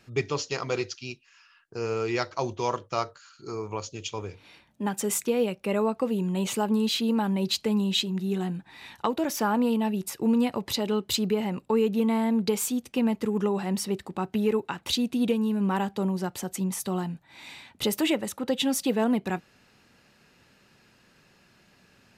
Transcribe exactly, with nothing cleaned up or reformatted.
bytostně americký, jak autor, tak vlastně člověk. Na cestě je Kerouakovým nejslavnějším a nejčtenějším dílem. Autor sám jej navíc umně opředl příběhem o jediném desítky metrů dlouhém svitku papíru a třítýdenním maratonu za psacím stolem. Přestože ve skutečnosti velmi prav...